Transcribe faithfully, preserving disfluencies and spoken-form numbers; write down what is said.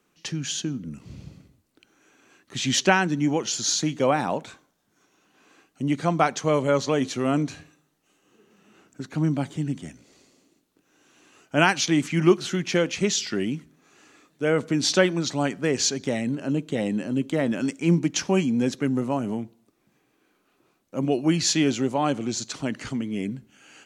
too soon. Because you stand and you watch the sea go out, and you come back twelve hours later and it's coming back in again. And actually, if you look through church history, there have been statements like this again and again and again. And in between, there's been revival. And what we see as revival is the tide coming in.